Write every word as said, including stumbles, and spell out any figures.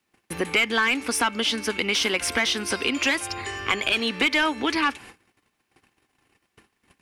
The deadline for submissions of initial expressions of interest, and any bidder would have